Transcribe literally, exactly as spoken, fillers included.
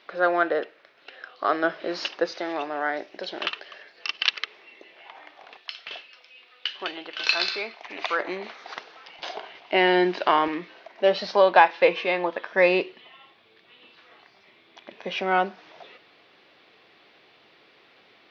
because I wanted it on the is the steering wheel on the right. It doesn't really. We're in a different country, in Britain, and um, there's this little guy fishing with a crate, a fishing rod.